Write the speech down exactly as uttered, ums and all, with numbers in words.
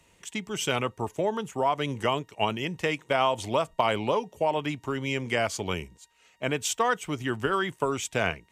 sixty percent of performance-robbing gunk on intake valves left by low-quality premium gasolines. And it starts with your very first tank.